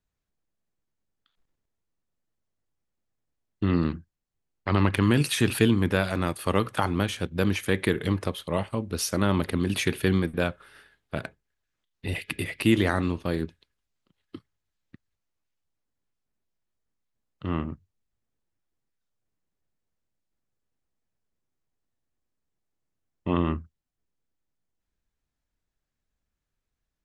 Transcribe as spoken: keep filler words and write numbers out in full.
امم انا ما كملتش الفيلم ده. انا اتفرجت على المشهد ده، مش فاكر امتى بصراحة، بس انا ما كملتش الفيلم ده. احكي, احكي لي عنه طيب. امم امم